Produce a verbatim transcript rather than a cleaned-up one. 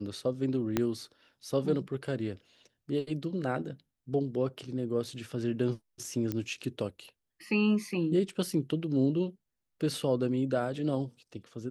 só vendo Reels, só vendo Hum. porcaria. E aí, do nada, bombou aquele negócio de fazer dancinhas no TikTok. Sim, E sim. aí, tipo assim, todo mundo, pessoal da minha idade, não, que tem que fazer